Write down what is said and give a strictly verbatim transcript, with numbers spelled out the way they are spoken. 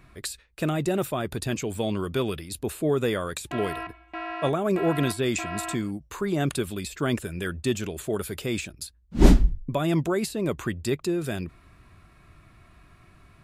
can identify potential vulnerabilities before they are exploited, allowing organizations to preemptively strengthen their digital fortifications. By embracing a predictive and